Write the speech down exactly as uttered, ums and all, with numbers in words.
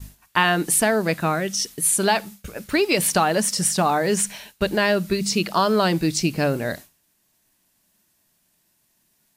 Um, Sarah Rickard, cele- previous stylist to Stars, but now boutique, online boutique owner.